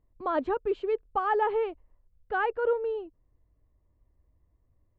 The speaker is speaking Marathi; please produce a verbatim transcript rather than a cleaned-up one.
माझ्या पिशवीत पाल आहे. काय करू मी?